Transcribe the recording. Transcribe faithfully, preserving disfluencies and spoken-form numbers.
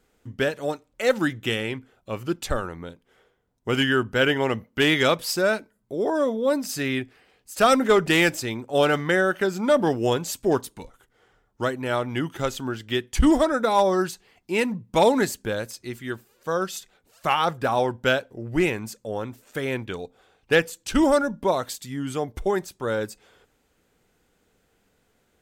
Bet on every game of the tournament. Whether you're betting on a big upset or a one seed, it's time to go dancing on America's number one sportsbook. Right now, new customers get two hundred dollars in bonus bets if your first five dollars bet wins on FanDuel. That's two hundred bucks to use on point spreads.